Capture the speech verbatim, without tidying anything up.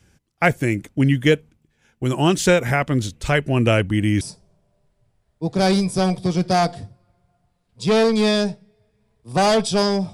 I think when you get, when the onset happens, type one diabetes. Ukraińcom, którzy tak dzielnie walczą